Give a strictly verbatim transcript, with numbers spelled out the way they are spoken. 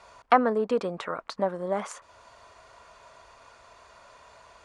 Emily did interrupt, nevertheless.